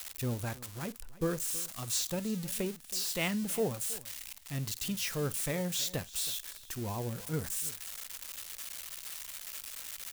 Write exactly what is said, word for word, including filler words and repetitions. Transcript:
till that ripe birth of studied fate stand forth, and teach her fair steps to our earth.